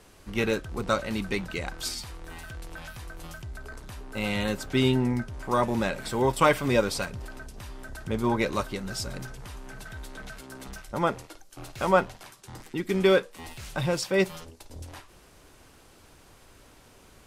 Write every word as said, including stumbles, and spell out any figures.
get it without any big gaps. And it's being problematic. So we'll try from the other side. Maybe we'll get lucky on this side. Come on. Come on. You can do it. I has faith.